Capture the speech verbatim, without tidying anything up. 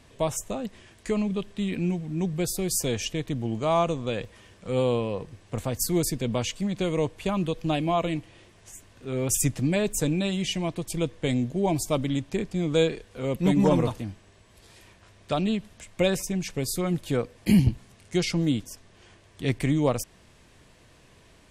Pastaj, kjo nuk do të nuk, nuk besoj se shteti bullgar dhe uh, përfaqësuesit e Bashkimit Evropian do të na marrin uh, si të met se ne ishim ato cilët penguam stabilitetin dhe uh, penguam rrethim. Tani presim, shpresojmë që kjo shumicë e krijuar